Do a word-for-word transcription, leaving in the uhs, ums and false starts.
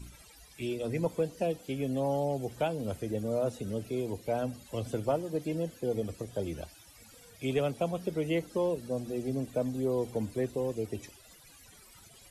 Y nos dimos cuenta que ellos no buscaban una feria nueva, sino que buscaban conservar lo que tienen, pero de mejor calidad. Y levantamos este proyecto donde viene un cambio completo de techo.